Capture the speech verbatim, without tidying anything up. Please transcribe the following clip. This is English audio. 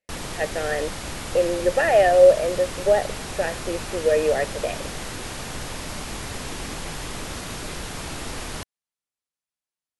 touch on in your bio and just what got you to where you are today.